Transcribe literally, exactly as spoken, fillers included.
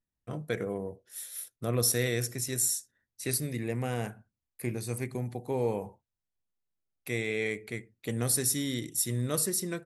¿no? Pero no lo sé, es que sí es, sí es un dilema filosófico un poco que, que, que no sé si, si no sé si no